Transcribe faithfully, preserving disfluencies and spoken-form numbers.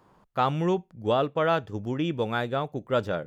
Kamrup, Goalpara, Dhubri, Bongaigaon, Kokrajhar